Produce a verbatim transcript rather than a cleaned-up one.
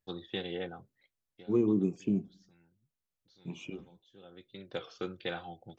sur des faits réels, hein, qui Oui, oui, raconte des comment films, c'est une, dans bien une, une sûr. aventure avec une personne qu'elle a rencontrée.